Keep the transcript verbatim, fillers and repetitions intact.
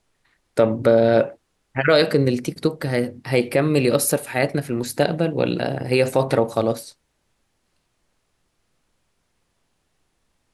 طب آه، هل رأيك إن التيك توك هي- هيكمل يأثر في حياتنا في المستقبل ولا هي فترة وخلاص؟